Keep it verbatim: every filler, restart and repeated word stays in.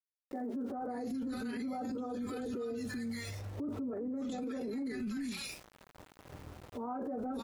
कुछ महीने के अंदर ही पाँच अगस्त